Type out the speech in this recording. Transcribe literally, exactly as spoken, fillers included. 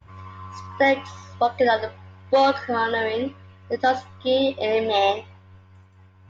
Splitt is working on a book honouring the Tuskegee Airmen.